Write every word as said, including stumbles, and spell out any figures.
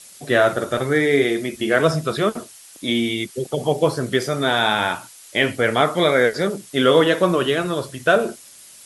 que a tratar de mitigar la situación y poco a poco se empiezan a enfermar por la radiación y luego ya cuando llegan al hospital